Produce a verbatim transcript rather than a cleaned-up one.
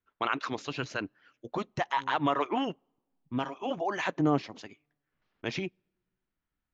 وانا عندي خمستاشر سنه، وكنت أ- أ- مرعوب، مرعوب اقول لحد ان انا اشرب سجاير. ماشي.